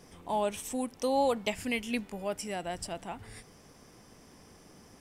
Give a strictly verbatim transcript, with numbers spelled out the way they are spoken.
और फूड तो डेफ़िनेटली बहुत ही ज़्यादा अच्छा था।